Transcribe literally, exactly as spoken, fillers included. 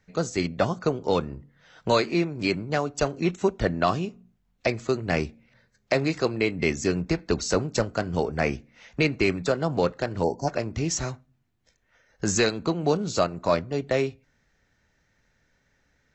có gì đó không ổn. Ngồi im nhìn nhau trong ít phút thần nói: anh Phương này, em nghĩ không nên để Dương tiếp tục sống trong căn hộ này, nên tìm cho nó một căn hộ khác, anh thấy sao? Dương cũng muốn dọn khỏi nơi đây,